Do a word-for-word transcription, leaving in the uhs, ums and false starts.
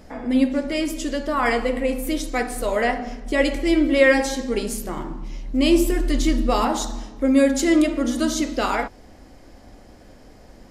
Me një protestë qytetare dhe krejtësisht paqësore, t'ja rikthejmë vlerat Shqipërisë tonë. Nesër të gjithë bashkë, për mirëqenie për çdo shqiptar,